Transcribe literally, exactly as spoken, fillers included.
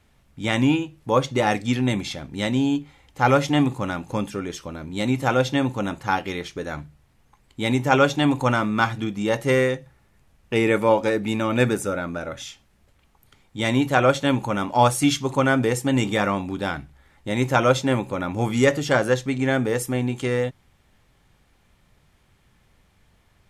یعنی باش درگیر نمیشم، یعنی تلاش نمیکنم کنترلش کنم، یعنی تلاش نمیکنم تغییرش بدم، یعنی تلاش نمیکنم محدودیت غیر واقع بینانه بذارم براش، یعنی تلاش نمیکنم آسیش بکنم به اسم نگران بودن، یعنی تلاش نمیکنم هویتش ازش بگیرم به اسم اینی که